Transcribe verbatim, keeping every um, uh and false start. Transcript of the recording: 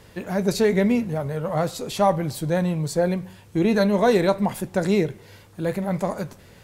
هذا شيء جميل، يعني الشعب السوداني المسالم يريد أن يغير، يطمح في التغيير، لكن أن